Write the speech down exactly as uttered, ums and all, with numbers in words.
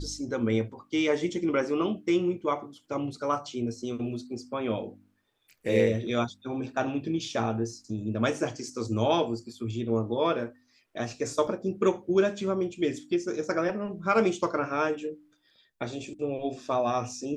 assim, também, é porque a gente aqui no Brasil não tem muito hábito de escutar música latina, assim, ou música em espanhol. É. É, eu acho que é um mercado muito nichado, assim, ainda mais os artistas novos que surgiram agora, acho que é só para quem procura ativamente mesmo, porque essa, essa galera não, raramente toca na rádio, a gente não ouve falar assim,